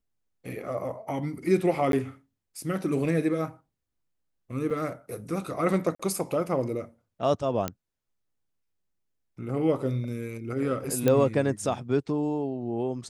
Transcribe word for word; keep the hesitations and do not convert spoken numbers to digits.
إيه، آه، آه، آه، ايدي تروح عليها. سمعت الاغنيه دي بقى. الاغنيه دي بقى اديتك، عارف انت القصه بتاعتها ولا لا؟ اه طبعا. اللي هو كان، اللي هي اللي هو اسمي. كانت صاحبته وهو